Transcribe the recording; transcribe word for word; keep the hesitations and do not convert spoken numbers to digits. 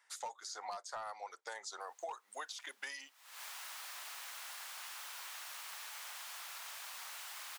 focusing my time on the things that are important, which could be